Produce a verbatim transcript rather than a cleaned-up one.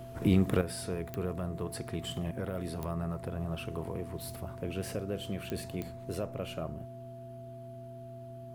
imprez, które będą cyklicznie realizowane na terenie naszego województwa. Także serdecznie wszystkich zapraszamy.